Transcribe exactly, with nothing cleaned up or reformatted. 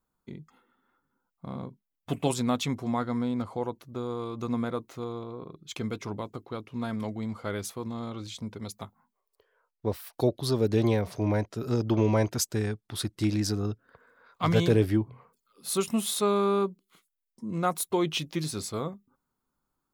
И, а, по този начин помагаме и на хората да, да намерят а, шкембе чорбата, която най-много им харесва на различните места. В колко заведения в момента, до момента сте посетили, за да ами, дадете ревю? Всъщност над сто и четирийсет са.